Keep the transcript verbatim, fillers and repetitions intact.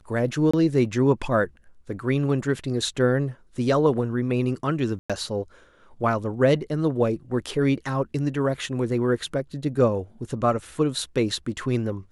Gradually they drew apart, the green one drifting astern, the yellow one remaining under the vessel, while the red and the white were carried out in the direction where they were expected to go, with about a foot of space between them.